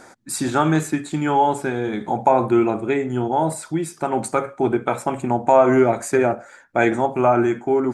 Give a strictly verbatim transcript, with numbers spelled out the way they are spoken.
Si jamais cette ignorance est, on parle de la vraie ignorance, oui, c'est un obstacle pour des personnes qui n'ont pas eu accès à, par exemple, à l'école